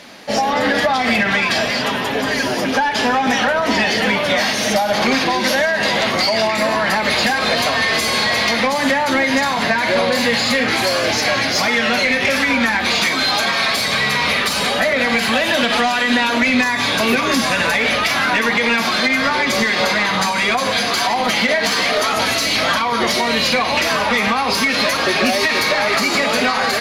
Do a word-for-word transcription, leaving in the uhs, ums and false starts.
On the riding arena. In fact, we're on the grounds this weekend. Got a booth over there. Go on over and have a chat with them. We're going down right now back to Linda's shoot. While you're looking at the Remax shoot. Hey, there was Linda that brought in that Remax balloon tonight. They were giving up free rides here at the Ram Rodeo. All the kids, an hour before the show. Okay, Miles, you think? He sits there. He gets an hour.